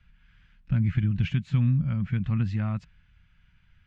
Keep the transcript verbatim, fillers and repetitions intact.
Danke für die Unterstützung, für ein tolles Jahr.